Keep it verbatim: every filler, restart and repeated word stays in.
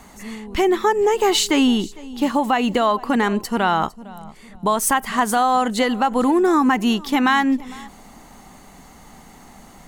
پنهان نگشته ای که هویدا کنم تو را. با صد هزار جلوه برون آمدی که من